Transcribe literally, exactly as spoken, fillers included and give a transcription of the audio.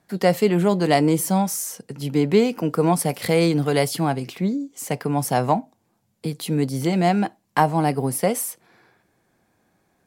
tout à fait le jour de la naissance du bébé qu'on commence à créer une relation avec lui. Ça commence avant. Et tu me disais même avant la grossesse.